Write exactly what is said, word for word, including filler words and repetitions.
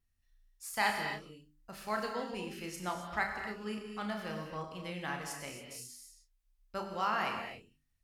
Sadly, affordable beef is not practically unavailable in the United States. But why?